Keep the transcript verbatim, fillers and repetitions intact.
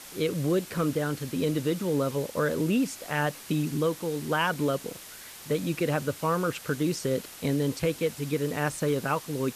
it would come down to the individual level, or at least at the local lab level, that you could have the farmers produce it and then take it to get an assay of alkaloid